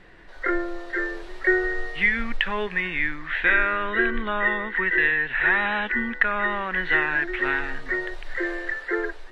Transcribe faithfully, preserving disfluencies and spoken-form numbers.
You told me you fell in love with it, hadn't gone as I planned.